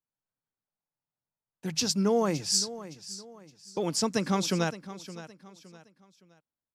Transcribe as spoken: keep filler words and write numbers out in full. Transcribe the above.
They're just noise. But when something comes from that,